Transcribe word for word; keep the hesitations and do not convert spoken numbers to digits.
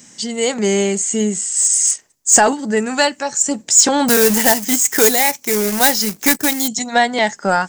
Imaginez, mais c'est ça ouvre des nouvelles perceptions de, de la vie scolaire que moi j'ai que connu d'une manière, quoi.